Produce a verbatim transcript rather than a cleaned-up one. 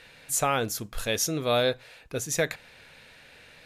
Zahlen zu pressen, weil das ist ja